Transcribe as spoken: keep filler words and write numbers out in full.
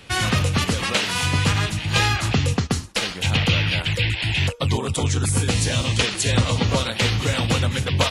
I thought I told you to sit down or get down. I'm gonna hit ground when I'm in the